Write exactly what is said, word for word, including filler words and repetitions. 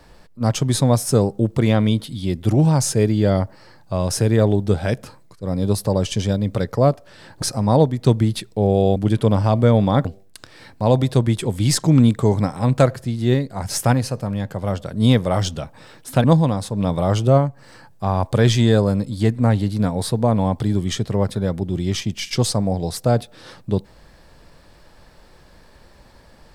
Na čo by som vás chcel upriamiť, je druhá séria uh, seriálu The Hat, ktorá nedostala ešte žiadny preklad. A malo by to byť o, bude to na há bé ó Max, malo by to byť o výskumníkoch na Antarktíde a stane sa tam nejaká vražda. Nie vražda, stane mnohonásobná vražda a prežije len jedna jediná osoba, no a prídu vyšetrovatelia a budú riešiť, čo sa mohlo stať. Do